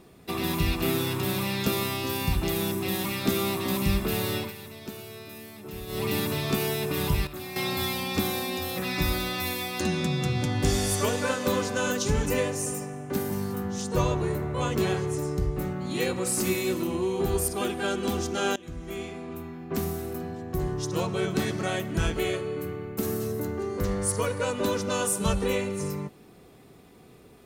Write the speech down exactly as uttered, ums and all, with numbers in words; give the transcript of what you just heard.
Чудес, чтобы понять Его силу, сколько нужно любви, чтобы выбрать навек, сколько нужно смотреть